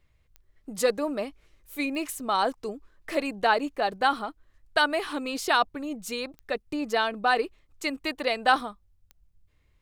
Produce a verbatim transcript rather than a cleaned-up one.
ਜਦੋਂ ਮੈਂ ਫੀਨਿਕਸ ਮਾਲ ਤੋਂ ਖ਼ਰੀਦਦਾਰੀ ਕਰਦਾ ਹਾਂ ਤਾਂ ਮੈਂ ਹਮੇਸ਼ਾ ਆਪਣੀ ਜੇਬ ਕੱਟੀ ਜਾਣ ਬਾਰੇ ਚਿੰਤਤ ਰਹਿੰਦਾ ਹਾਂ।